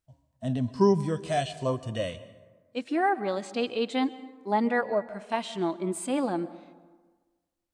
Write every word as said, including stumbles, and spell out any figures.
and improve your cash flow today. If you're a real estate agent, lender, or professional in Salem,